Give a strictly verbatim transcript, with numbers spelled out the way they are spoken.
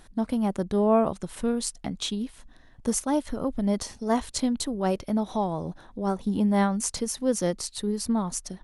Knocking at the door of the first and chief, the slave who opened it left him to wait in the hall while he announced his visit to his master.